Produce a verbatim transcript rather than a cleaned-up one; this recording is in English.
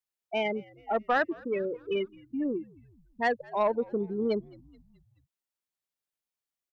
And our barbecue is huge, has all the conveniences.